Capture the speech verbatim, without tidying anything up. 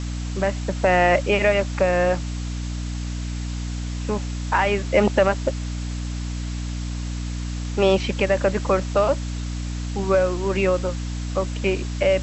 بس فا ايه رأيك؟ آه، شوف، عايز امتى مثلا؟ ماشي كده، كادي كورسات و- ورياضة. اوكي. آه،